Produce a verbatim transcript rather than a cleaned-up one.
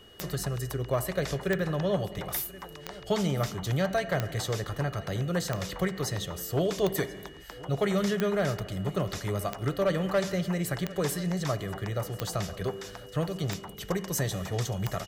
としての実力は世界トップレベルのものを持っています。本人曰くジュニア大会の決勝で勝てなかったインドネシアのキポリット選手は相当強い。残りよんじゅうびょうぐらいの時に僕の得意技ウルトラよんかい転ひねり先っぽ S 字ねじ曲げを繰り出そうとしたんだけど、その時にキポリット選手の表情を見たら